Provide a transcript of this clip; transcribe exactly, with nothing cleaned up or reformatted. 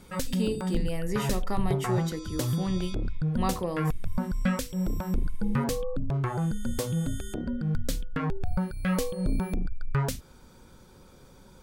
Hiki kilianzishwa kama chuo cha kiufundi mwaka wa